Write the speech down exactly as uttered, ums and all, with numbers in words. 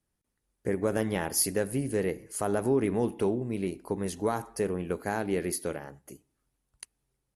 Per guadagnarsi da vivere fa lavori molto umili come sguattero in locali e ristoranti.